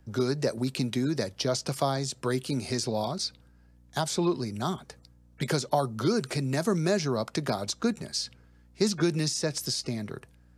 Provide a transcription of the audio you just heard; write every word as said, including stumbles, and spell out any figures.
good that we can do that justifies breaking his laws? Absolutely not, because our good can never measure up to God's goodness. His goodness sets the standard.